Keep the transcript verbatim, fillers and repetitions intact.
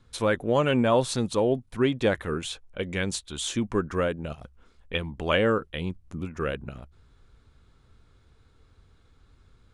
It's like one of Nelson's old three-deckers against a super dreadnought, and Blair ain't the dreadnought.